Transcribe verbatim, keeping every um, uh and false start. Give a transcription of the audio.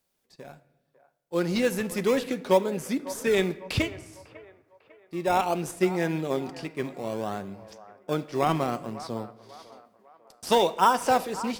Tja. Und hier sind sie durchgekommen, siebzehn Kids, die da am Singen und Klick im Ohr waren. Und Drummer und so. So, Asaf ist nicht